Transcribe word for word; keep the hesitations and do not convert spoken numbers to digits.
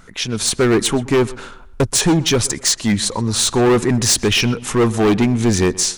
Action of spirits will give a too just excuse on the score of indisposition for avoiding visits.